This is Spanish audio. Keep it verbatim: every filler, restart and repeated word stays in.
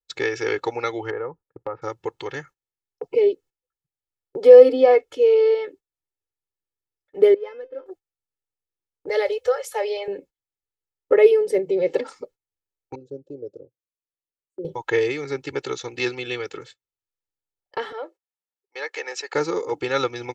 Es que se ve como un agujero que pasa por tu oreja. Ok, yo diría que de diámetro, de larito, está bien por ahí un centímetro. Un centímetro. Sí. Ok, un centímetro son diez milímetros. Ajá. Mira que en ese caso opina lo mismo